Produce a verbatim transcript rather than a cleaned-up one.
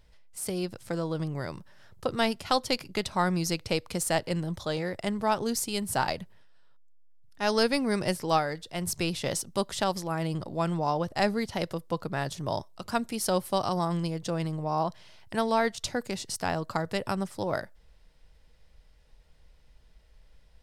save for the living room, put my Celtic guitar music tape cassette in the player, and brought Lucy inside. Our living room is large and spacious, bookshelves lining one wall with every type of book imaginable, a comfy sofa along the adjoining wall, and a large Turkish-style carpet on the floor.